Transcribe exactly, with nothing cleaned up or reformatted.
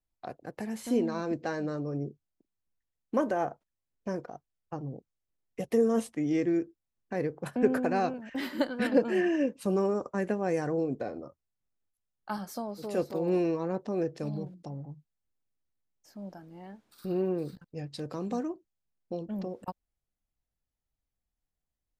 あ新しいなみたいなのに、まだなんかあのやってみますって言える体力あるから、その間はやろうみたいな。あ、そうそうそう。ちょっと、うん、改めて思ったわ。うん、そうだね。うん、いや、ちょっと頑張ろう。本当。うん